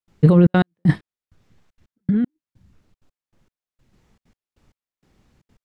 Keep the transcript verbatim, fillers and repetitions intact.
completamente. Ujú.